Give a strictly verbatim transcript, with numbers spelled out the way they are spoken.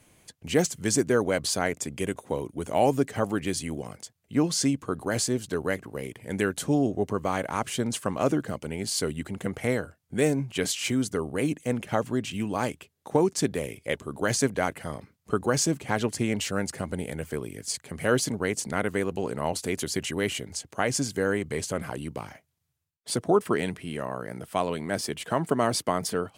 Just visit their website to get a quote with all the coverages you want. You'll see Progressive's direct rate, and their tool will provide options from other companies so you can compare. Then just choose the rate and coverage you like. Quote today at Progressive dot com. Progressive Casualty Insurance Company and Affiliates. Comparison rates not available in all states or situations. Prices vary based on how you buy. Support for N P R and the following message come from our sponsor,